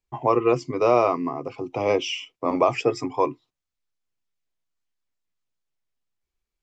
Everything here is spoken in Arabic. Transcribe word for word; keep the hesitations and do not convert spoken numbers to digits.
حوار الرسم ده ما دخلتهاش، فما بعرفش ارسم خالص.